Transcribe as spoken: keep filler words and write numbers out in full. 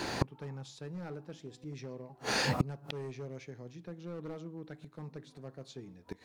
tutaj na scenie, ale też jest jezioro i nad to jezioro się chodzi, także od razu był taki kontekst wakacyjny tych